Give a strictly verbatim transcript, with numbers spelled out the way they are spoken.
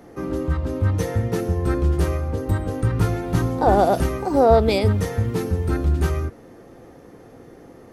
Uh, oh man.